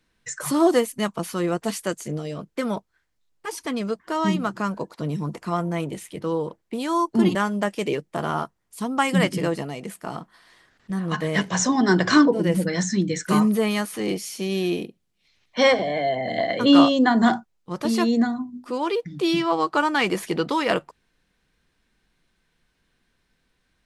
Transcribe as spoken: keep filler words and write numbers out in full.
ですか？そうですね。やっぱそういう私たちのよう。でも、確かに物価は今うん。韓国と日本って変わんないんですけど、美容クリうん。値段だけで言ったらさんばいぐらい違うんうん。うじゃないですか。なのあ、やっで、ぱそうなんだ。韓国の方そうです。が安いんですか？全然安いし、へえ、なんかいいな、な、私はいいな。クオリうんうん。ティはわからないですけど、どうやら